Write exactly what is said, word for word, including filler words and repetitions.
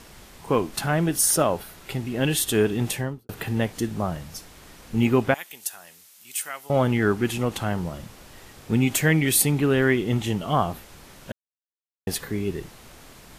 Quote, time itself can be understood in terms of connected lines. When you go back in time, you travel on your original timeline. When you turn your singularity engine off, a timeline is created.